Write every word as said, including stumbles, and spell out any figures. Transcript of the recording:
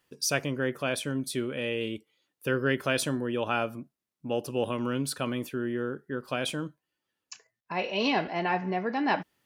second grade classroom to a third grade classroom where you'll have multiple homerooms coming through your, your classroom? I am, and I've never done that.